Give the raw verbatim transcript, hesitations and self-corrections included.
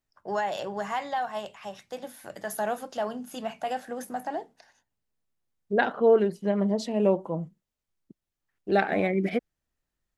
و- وهل لو هي- هيختلف تصرفك لو انتي محتاجة فلوس مثلا؟ لا خالص، ده ملهاش علاقة. لا يعني بحس